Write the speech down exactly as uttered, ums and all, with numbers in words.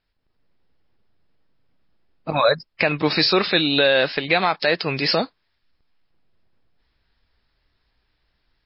هو كان بروفيسور في ال- في الجامعة بتاعتهم دي، صح؟